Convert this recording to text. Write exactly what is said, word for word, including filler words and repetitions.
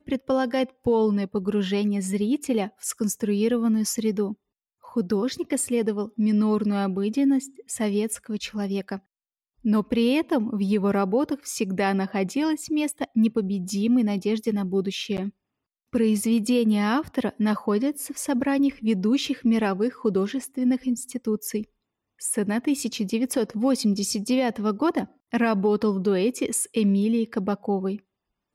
предполагает полное погружение зрителя в сконструированную среду. Художник исследовал минорную обыденность советского человека, но при этом в его работах всегда находилось место непобедимой надежде на будущее. Произведения автора находятся в собраниях ведущих мировых художественных институций. С тысяча девятьсот восемьдесят девятого года работал в дуэте с Эмилией Кабаковой.